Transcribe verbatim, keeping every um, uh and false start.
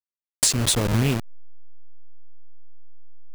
sobre mí